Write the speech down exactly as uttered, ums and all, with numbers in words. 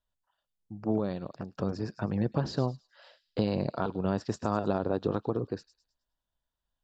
Bueno, entonces a mí me pasó eh, alguna vez que estaba, la verdad yo recuerdo que